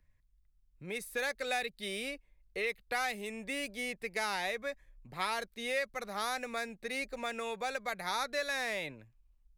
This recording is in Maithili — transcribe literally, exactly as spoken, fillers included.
मिस्रक लड़की एकटा हिन्दी गीत गाबि भारतीय प्रधानमन्त्रीक मनोबल बढ़ा देलनि।